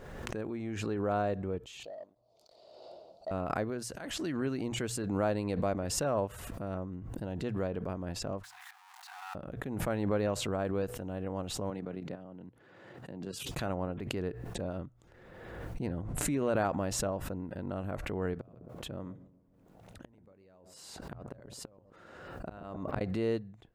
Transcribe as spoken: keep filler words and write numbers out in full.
that we usually ride, which uh, I was actually really interested in riding it by myself, um, and I did ride it by myself. Uh, I couldn't find anybody else to ride with, and I didn't want to slow anybody down, and, and just kind of wanted to get it, uh, you know, feel it out myself and, and not have to worry about um, anybody else out there. So um, I did